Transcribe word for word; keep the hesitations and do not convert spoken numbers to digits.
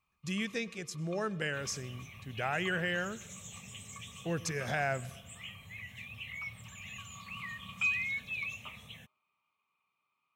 Do you think it's more embarrassing to dye your hair or to have